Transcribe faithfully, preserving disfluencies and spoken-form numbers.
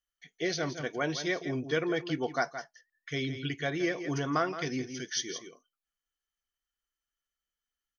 És amb freqüència un terme equivocat, que implicaria una manca d'infecció.